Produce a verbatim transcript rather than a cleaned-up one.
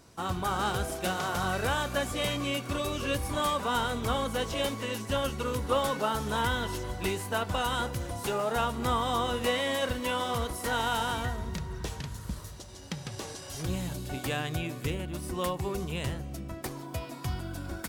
А маскарад осенний кружит снова, но зачем ты ждешь другого? Наш листопад все равно вернется. Нет, я не верю слову нет.